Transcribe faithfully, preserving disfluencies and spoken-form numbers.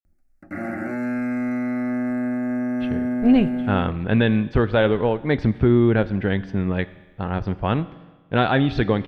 Sure. Neat. Um, and then so we're excited, like, well, make some food, have some drinks, and like, I don't know, have some fun. And I, I'm used to going